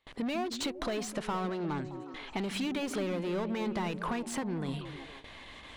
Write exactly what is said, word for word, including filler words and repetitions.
The marriage took place the following month, and a few days later the old man died quite suddenly.